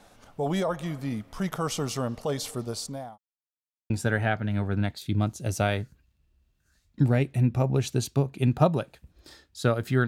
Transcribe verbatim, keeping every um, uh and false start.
Well, we argue the precursors are in place for this now. Things that are happening over the next few months as I write and publish this book in public. So if you're